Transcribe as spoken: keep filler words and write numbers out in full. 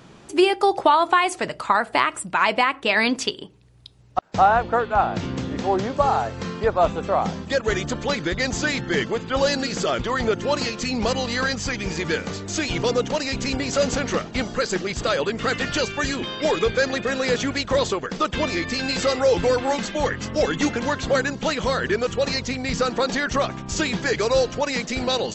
This vehicle qualifies for the Carfax buyback guarantee. I'm Kurt Nye. Before you buy, give us a try. Get ready to play big and save big with DeLand Nissan during the twenty eighteen Model Year End Savings Event. Save on the twenty eighteen Nissan Sentra, impressively styled and crafted just for you. Or the family-friendly S U V crossover, the twenty eighteen Nissan Rogue or Rogue Sport. Or you can work smart and play hard in the twenty eighteen Nissan Frontier truck. Save big on all twenty eighteen models.